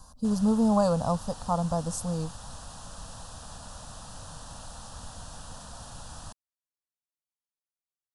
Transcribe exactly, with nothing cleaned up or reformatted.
He was moving away when Elphick caught him by the sleeve.